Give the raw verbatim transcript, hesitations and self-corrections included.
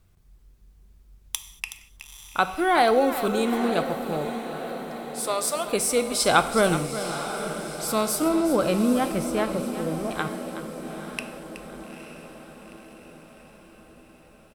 Apera a ɛwɔ mfoni no mu yɛ kɔkɔɔ. Sonsono kɛseɛ bi hyɛ apera no. Sonsono no wɔ ani akɛseɛ akɛseɛ ne a